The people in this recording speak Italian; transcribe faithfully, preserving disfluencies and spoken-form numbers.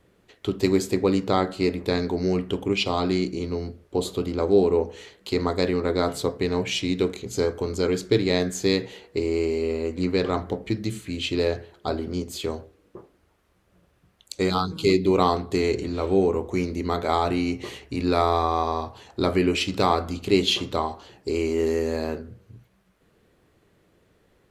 Tutte queste qualità che ritengo molto cruciali in un posto di lavoro, che magari un ragazzo appena uscito, che se- con zero esperienze, e gli verrà un po' più difficile all'inizio e anche durante il lavoro, quindi magari il- la, la velocità di crescita e